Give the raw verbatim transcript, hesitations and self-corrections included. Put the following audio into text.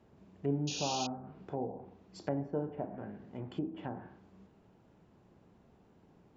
Lim Chuan Poh Spencer Chapman and Kit Chan